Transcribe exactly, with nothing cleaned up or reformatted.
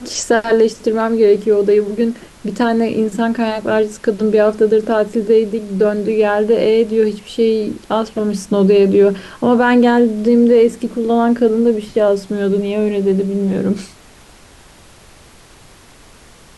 kişiselleştirmem gerekiyor odayı. Bugün bir tane insan kaynaklarcısı kadın bir haftadır tatildeydik. Döndü geldi. E diyor hiçbir şey asmamışsın odaya diyor. Ama ben geldiğimde eski kullanan kadın da bir şey asmıyordu. Niye öyle dedi bilmiyorum.